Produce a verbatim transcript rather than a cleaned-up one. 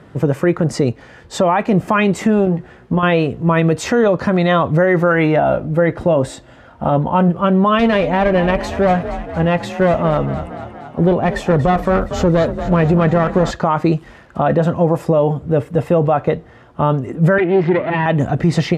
for the frequency. So I can fine tune my, my material coming out very, very, uh, very close. Um, on, on mine, I added an extra, an extra, um, a little extra buffer so that when I do my dark roast coffee, uh, it doesn't overflow the, the fill bucket. Um, very easy to add a piece of sheet